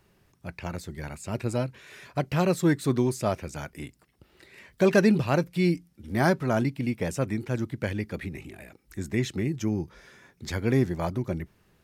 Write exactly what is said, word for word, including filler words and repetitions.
अठारह सौ ग्यारह सात हजार, अठारह सौ एक सौ दो सात हजार एक। कल का दिन भारत की न्याय प्रणाली के लिए एक ऐसा दिन था जो कि पहले कभी नहीं आया। इस देश में जो झगड़े विवादों का